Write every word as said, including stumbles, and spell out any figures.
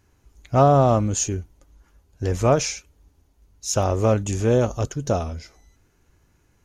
Ah ! monsieur, les vaches, ça avale du verre à tout âge.